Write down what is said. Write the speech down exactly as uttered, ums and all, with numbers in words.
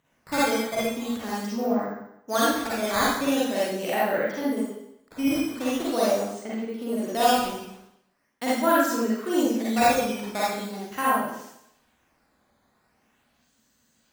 Credit fifteen times more. One from the last dinner you ever attended. Queen of Wales and the King of the Belgians. And once when the Queen invited you to Buckingham Palace.